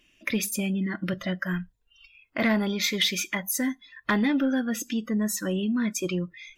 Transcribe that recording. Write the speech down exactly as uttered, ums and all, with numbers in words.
крестьянина-батрака. Рано лишившись отца, она была воспитана своей матерью,